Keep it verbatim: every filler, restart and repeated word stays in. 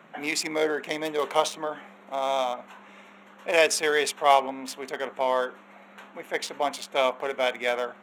An U C motor came into a customer. Uh, it had serious problems. We took it apart. We fixed a bunch of stuff, put it back together.